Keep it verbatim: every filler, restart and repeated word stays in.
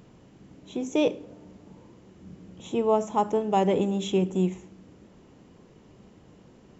she said she was heartened by the initiative